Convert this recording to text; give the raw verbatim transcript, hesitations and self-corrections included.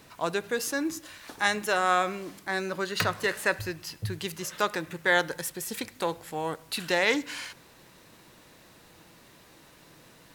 other persons. And, um, and Roger Chartier accepted to give this talk and prepared a specific talk for today.